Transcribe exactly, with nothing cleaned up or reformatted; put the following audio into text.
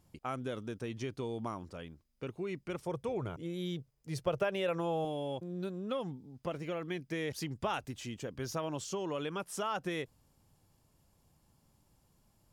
Under the Taigeto Mountain. Per cui, per fortuna, i, gli spartani erano n- non particolarmente simpatici, cioè pensavano solo alle mazzate.